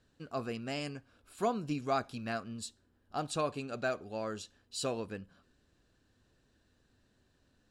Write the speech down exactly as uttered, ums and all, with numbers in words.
of a man from the Rocky Mountains. I'm talking about Lars Sullivan.